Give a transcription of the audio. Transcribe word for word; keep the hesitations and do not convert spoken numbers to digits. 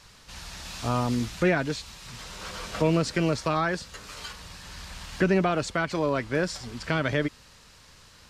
Um, but yeah, just boneless, skinless thighs. Good thing about a spatula like this, it's kind of a heavy